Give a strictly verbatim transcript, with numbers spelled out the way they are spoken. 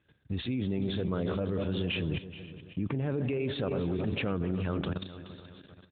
This evening, said my clever physician, you can have a gay supper with the charming countess.